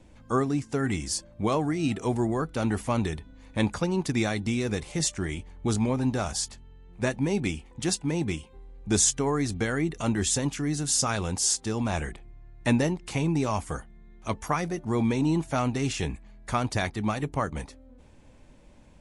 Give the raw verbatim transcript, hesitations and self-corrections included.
Early thirties, well-read, overworked, underfunded, and clinging to the idea that history was more than dust. That maybe, just maybe, the stories buried under centuries of silence still mattered. And then came the offer. A private Romanian foundation contacted my department.